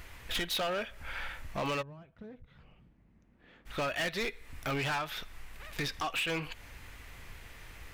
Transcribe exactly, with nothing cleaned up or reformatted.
Shit, sorry. I'm gonna right click, go edit, and we have this option